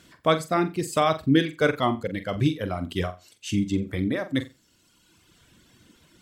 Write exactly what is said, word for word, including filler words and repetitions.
पाकिस्तान के साथ मिलकर काम करने का भी ऐलान किया। शी जिनपिंग ने अपने